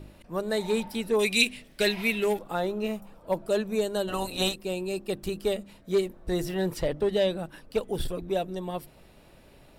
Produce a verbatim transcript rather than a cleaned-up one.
वरना यही चीज़ होगी, कल भी लोग आएंगे और कल भी है ना लोग यही कहेंगे कि ठीक है ये प्रेसिडेंट सेट हो जाएगा, क्या उस वक्त भी आपने माफ़